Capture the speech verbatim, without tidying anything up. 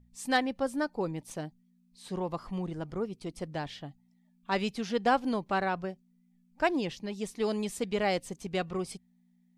с нами познакомиться», — сурово хмурила брови тетя Даша. «А ведь уже давно пора бы. Конечно, если он не собирается тебя бросить